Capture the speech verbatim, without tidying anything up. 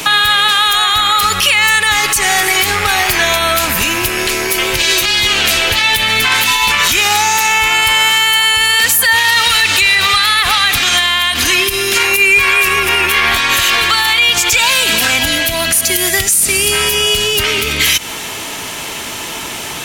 How can I tell him I love you? Yes, I would give my heart gladly, but each day when he walks to the sea,